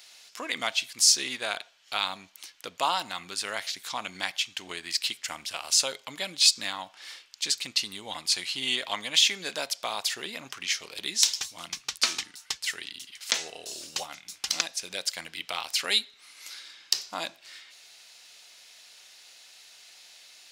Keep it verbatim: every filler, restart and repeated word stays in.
pretty much you can see that um, the bar numbers are actually kind of matching to where these kick drums are. So I'm going to just now just continue on. So here I'm going to assume that that's bar three, and I'm pretty sure that is. One, two, three, four, one. All right, so that's going to be bar three. All right.